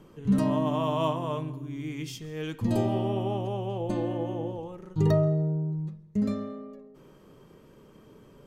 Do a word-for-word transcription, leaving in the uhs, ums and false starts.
languisce il cor.